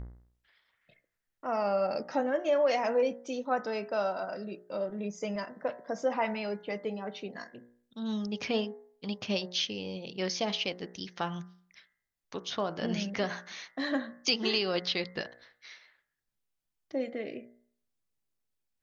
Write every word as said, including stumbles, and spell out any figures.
呃，可能年尾还会计划多一个旅呃旅行啊，可可是还没有决定要去哪里。嗯，你可以你可以去有下雪的地方，不错的那个 嗯，经历，我觉得。对对。